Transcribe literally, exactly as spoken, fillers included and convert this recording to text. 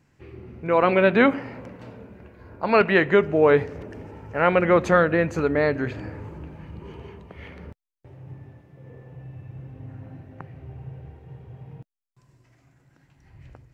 You know what I'm gonna do? I'm gonna be a good boy, and I'm gonna go turn it in to the manager.